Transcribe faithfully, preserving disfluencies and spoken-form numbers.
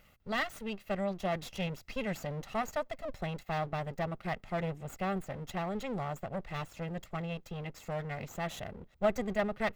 Last week, federal judge James Peterson tossed out the complaint filed by the Democrat Party of Wisconsin challenging laws that were passed during the twenty eighteen extraordinary session. What did the Democrat